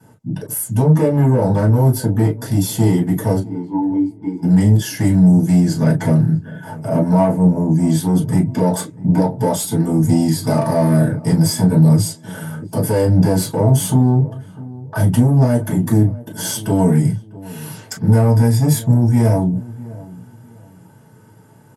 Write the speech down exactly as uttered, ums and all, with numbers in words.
Don't get me wrong, I know it's a bit cliche because there's always the mainstream movies like um uh, Marvel movies, those big blocks, blockbuster movies that are in the cinemas. But then there's also, I do like a good story. Now there's this movie I